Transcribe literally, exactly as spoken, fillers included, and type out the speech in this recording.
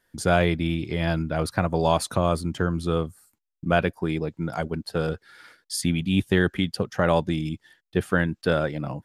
anxiety, and I was kind of a lost cause in terms of medically. Like I went to C B D therapy, to, tried all the different, uh, you know,